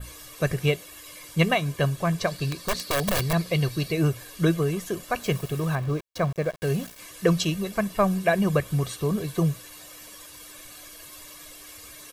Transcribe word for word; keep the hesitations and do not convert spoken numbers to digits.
và thực hiện, nhấn mạnh tầm quan trọng của nghị quyết số mười lăm N Q T U đối với sự phát triển của thủ đô Hà Nội trong giai đoạn tới. Đồng chí Nguyễn Văn Phong đã nêu bật một số nội dung